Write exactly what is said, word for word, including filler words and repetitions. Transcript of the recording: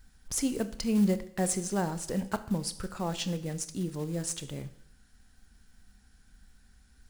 He obtained it as his last and utmost precaution against evil yesterday.